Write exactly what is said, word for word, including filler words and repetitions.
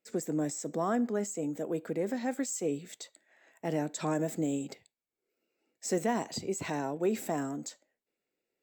This was the most sublime blessing that we could ever have received at our time of need. So that is how we found